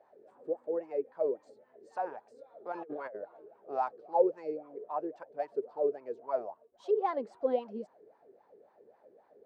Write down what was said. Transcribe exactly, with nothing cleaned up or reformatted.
forty-eight coats, socks, underwear, uh, clothing, other types of clothing as well. Sheehan explained he's